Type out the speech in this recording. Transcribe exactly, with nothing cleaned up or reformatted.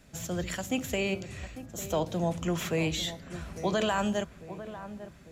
Oder ich kann es nicht sehen, dass das Datum abgelaufen ist. Oder Länder,